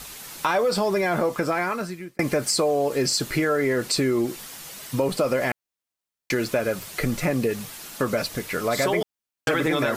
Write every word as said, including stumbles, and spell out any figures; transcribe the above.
I was holding out hope because I honestly do think that Soul is superior to most other actors that have contended for Best Picture. Like Soul I think everything on that